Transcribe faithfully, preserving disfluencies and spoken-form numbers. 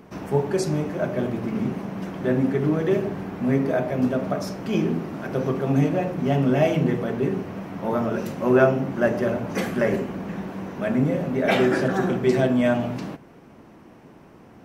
Fokus mereka akan lebih tinggi. Dan yang kedua dia, mereka akan mendapat skill atau kemahiran yang lain daripada orang orang belajar lain. Maknanya dia ada satu kelebihan yang